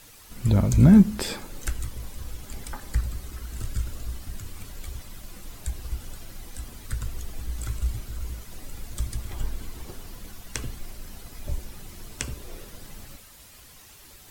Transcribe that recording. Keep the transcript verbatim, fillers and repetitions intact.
.net.